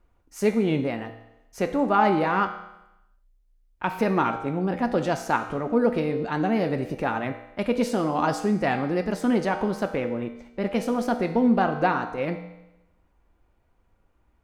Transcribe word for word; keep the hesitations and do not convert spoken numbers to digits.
Seguimi bene, se tu vai a affermarti in un mercato già saturo, quello che andrai a verificare è che ci sono al suo interno delle persone già consapevoli, perché sono state bombardate